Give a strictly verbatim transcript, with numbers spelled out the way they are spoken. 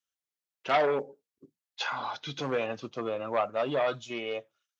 Ciao. Ciao, tutto bene, tutto bene. Guarda, io oggi